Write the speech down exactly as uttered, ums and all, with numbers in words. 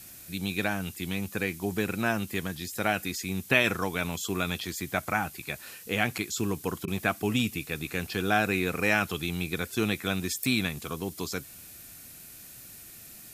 di migranti, mentre governanti e magistrati si interrogano sulla necessità pratica e anche sull'opportunità politica di cancellare il reato di immigrazione clandestina introdotto